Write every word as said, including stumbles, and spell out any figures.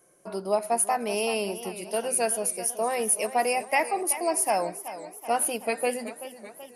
do do afastamento, de todas essas questões, eu parei até com a musculação. Então, assim, foi coisa de